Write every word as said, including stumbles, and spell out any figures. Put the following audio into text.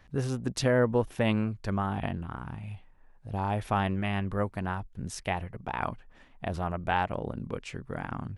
This is the terrible thing to mine eye, that I find man broken up and scattered about, as on a battle and butcher ground.